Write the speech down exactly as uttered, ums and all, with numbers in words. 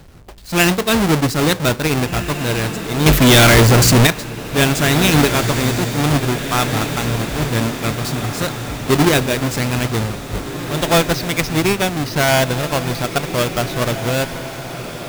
Selain itu kan juga bisa lihat baterai indikator dari headset ini via Razer Synapse, dan sayangnya indikatornya itu cuma berupa batang gitu dan persentase, jadi agak disayangkan aja. Untuk kualitas mic sendiri kan bisa dengar kalau misalkan kualitas suara gue